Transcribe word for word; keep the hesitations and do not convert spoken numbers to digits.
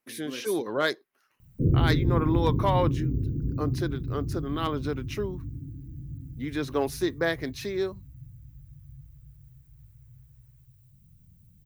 sure, right? All right, you know the Lord called you unto the unto the knowledge of the truth. You just gonna sit back and chill?